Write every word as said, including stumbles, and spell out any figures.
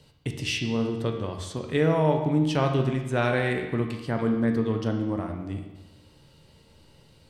e ti scivola tutto addosso, e ho cominciato a utilizzare quello che chiamo il metodo Gianni Morandi.